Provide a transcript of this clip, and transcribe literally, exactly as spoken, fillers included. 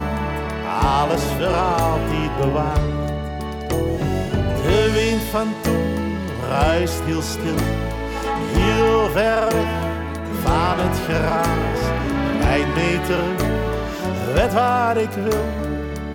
Alles voor altijd bewaard. De wind van toen ruist heel stil, heel ver weg van het geraas. Mijn meter, weet waar ik wil.